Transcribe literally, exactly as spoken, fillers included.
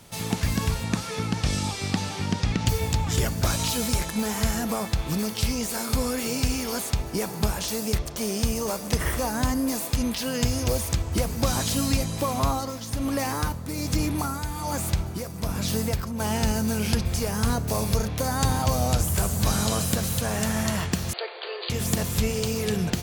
Я бачив, як небо вночі загорілось, я бачив, як тіла дихання скінчилось, я бачив, як поруч земля підіймалась, я бачив, як в мене життя поверталось. Здавалося все, закінчився фільм,